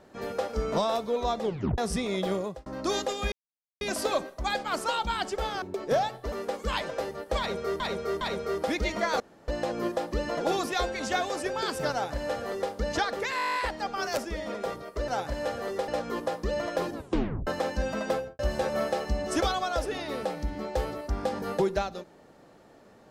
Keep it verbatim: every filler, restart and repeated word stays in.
Logo, logo, pezinho. Tudo isso vai passar, Batman. Vai, vai, vai, vai. Fique em casa. Use álcool em gel, use máscara. Jaqueta, manezinho. Simbora, manezinho. Cuidado.